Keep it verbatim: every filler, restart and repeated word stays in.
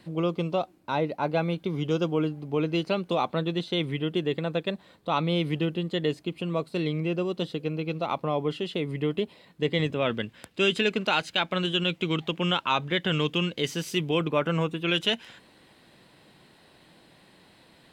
গুলো কিন্তু আগে আমি একটি ভিডিওতে বলে বলে দিয়েছিলাম। তো আপনারা যদি সেই ভিডিওটি দেখে না থাকেন তো আমি এই ভিডিওটির নিচে ডেসক্রিপশন বক্সে লিঙ্ক দিয়ে দেবো, তো সেখান থেকে কিন্তু আপনারা অবশ্যই সেই ভিডিওটি দেখে নিতে পারবেন। তো এই ছিল কিন্তু আজকে আপনাদের জন্য একটি গুরুত্বপূর্ণ আপডেট, নতুন এসএসসি বোর্ড গঠন হতে চলেছে।